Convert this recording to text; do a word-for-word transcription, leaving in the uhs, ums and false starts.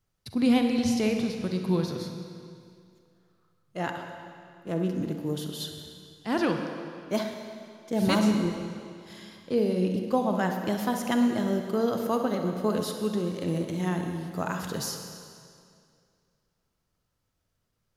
Skulle de have en lille status på det kursus? Ja, jeg er vild med det kursus. Er du? Ja, det er meget vildt. Øh, I går var jeg havde faktisk gerne, jeg havde gået og forberedt mig på, at jeg skulle det øh, her i går aftes.